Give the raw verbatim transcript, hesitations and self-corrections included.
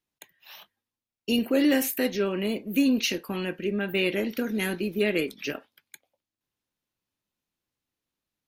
In quella stagione vince con la Primavera il torneo di Viareggio.